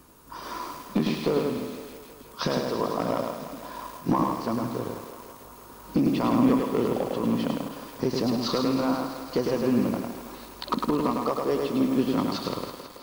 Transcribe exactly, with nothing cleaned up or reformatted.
اشتغل hayatı var, hayat, malzemeleri, imkanım yok, böyle oturmuşum. Heç yana çıxarım da, gəzə bilmirəm. Buradan qapıya kimi güclə çıxarım.